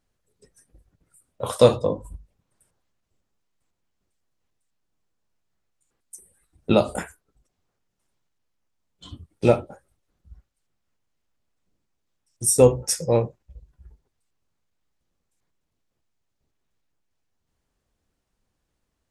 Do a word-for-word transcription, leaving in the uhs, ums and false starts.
اخترت. لا. لا. بالظبط اه.